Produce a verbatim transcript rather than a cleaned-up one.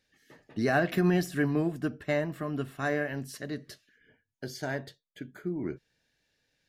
The alchemist removed the pan from the fire and set it aside to cool.